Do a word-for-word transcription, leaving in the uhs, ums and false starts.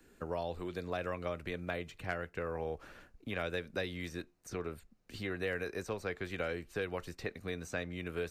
a role who would then later on go on to be a major character, or, you know, they they use it sort of here and there. And it's also because, you know, Third Watch is technically in the same universe